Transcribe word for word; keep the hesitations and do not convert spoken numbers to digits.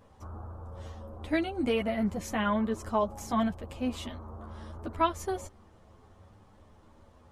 Turning data into sound is called sonification. The process